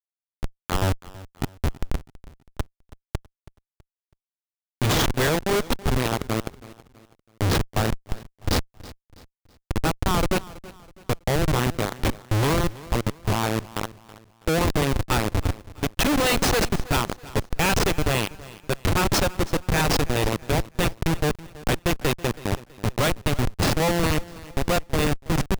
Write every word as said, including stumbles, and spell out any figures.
Right thing, slowly, left hand,